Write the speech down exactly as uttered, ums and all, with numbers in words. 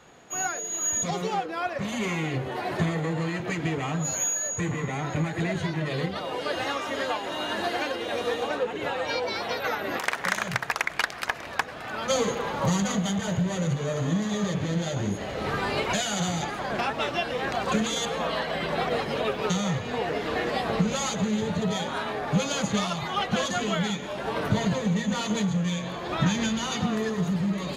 ကျွန်တော်ပြီးရင်ဒီလိုကိုရေးပိတ်ပေးပါပိတ်ပေးပါဒီမှာကလေးရှိနေတယ်လေဟုတ်ဘာသာတန်ကြထူရတယ်ဆိုတော့နည်းနည်းလေးပြောပြပြီအဲ့ဒါကကျွန်တော်ဟာဘုရားကိုဖြစ်တဲ့ဘုရားစွာပြောဆိုပြီးပေါ်ထုတ်ရေးသားခွင့်ဆိုတဲ့နိုင်ငံသားအခွင့်အရေးကို